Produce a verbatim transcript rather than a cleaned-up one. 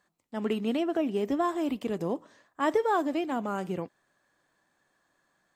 நம்முடைய நினைவுகள் எதுவாக இருக்கிறதோ அதுவாகவே நாம் ஆகிறோம்.